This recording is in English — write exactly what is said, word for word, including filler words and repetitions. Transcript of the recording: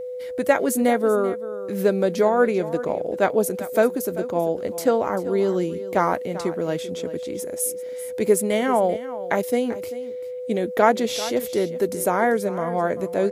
But that was never the majority of the goal. That wasn't the focus of the goal until I really got into relationship with Jesus. Because now I think, you know, God just shifted the desires in my heart that those